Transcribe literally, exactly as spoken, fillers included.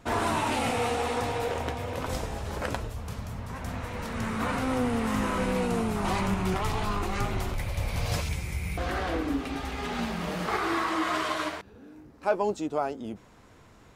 泰丰集团以